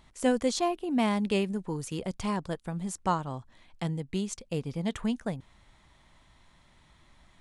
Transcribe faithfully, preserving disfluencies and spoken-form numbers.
So the Shaggy Man gave the Woozy a tablet from his bottle, and the beast ate it in a twinkling.